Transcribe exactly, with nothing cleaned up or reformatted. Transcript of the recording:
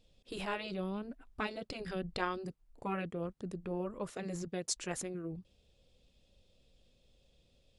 He hurried on, piloting her down the corridor to the door of Elizabeth's dressing room.